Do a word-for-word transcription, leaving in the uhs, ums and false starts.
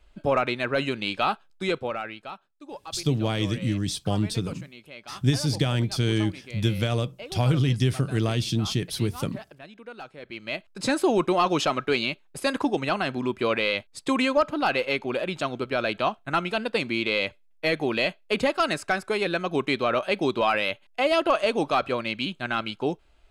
It's the way that you respond to them. This is going to develop totally different relationships with them. Ego le, a take on a sky square lemma go to Ego dware, a out of ego cap your navy, Nanamico.